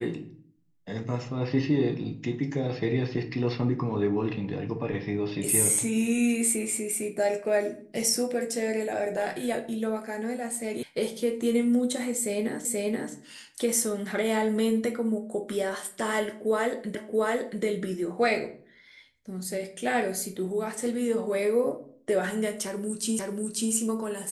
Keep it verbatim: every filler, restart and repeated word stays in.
El- es más así, sí, el, típica serie así estilo zombie como The Walking Dead, algo parecido, sí, cierto. Sí, sí, sí, sí, tal cual. Es súper chévere, la verdad. Y, a- y lo bacano de la serie es que tiene muchas escenas, escenas que son realmente como copiadas tal cual, tal cual del videojuego. Entonces, claro, si tú jugaste el videojuego, te vas a enganchar muchísimo, muchísimo con la